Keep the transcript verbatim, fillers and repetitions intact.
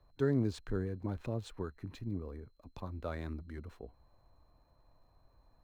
During this period, my thoughts were continually upon Diane the Beautiful.